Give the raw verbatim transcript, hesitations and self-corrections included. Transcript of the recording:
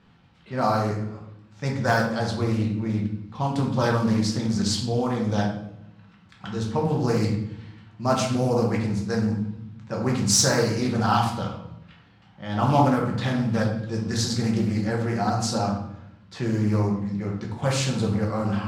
you know, I think that as we, we contemplate on these things this morning, that there's probably much more that we can then that we can say even after. And I'm not going to pretend that, that this is going to give you every answer to your, your the questions of your own